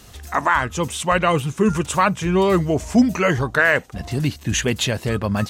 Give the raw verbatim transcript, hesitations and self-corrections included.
War als ob es zweitausendfünfundzwanzig nur irgendwo Funklöcher gäbe. Natürlich, du schwätzt ja selber manchmal